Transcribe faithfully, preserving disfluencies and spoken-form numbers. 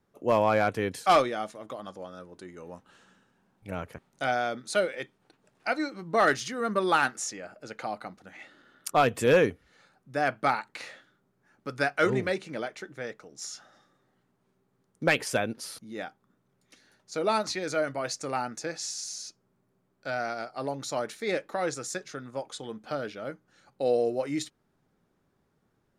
Well, I added... Oh, yeah, I've, I've got another one, then we'll do your one. Yeah, okay. Um, so, it, have you, Burridge, do you remember Lancia as a car company? I do. They're back, but they're only Ooh. making electric vehicles. Makes sense. Yeah. So, Lancia is owned by Stellantis, uh, alongside Fiat, Chrysler, Citroen, Vauxhall, and Peugeot, or what used to